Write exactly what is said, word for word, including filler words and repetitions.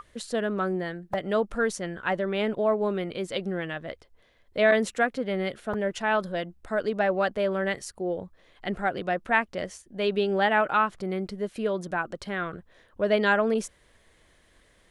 understood among them that no person, either man or woman, is ignorant of it. They are instructed in it from their childhood, partly by what they learn at school, and partly by practice, they being let out often into the fields about the town, where they not only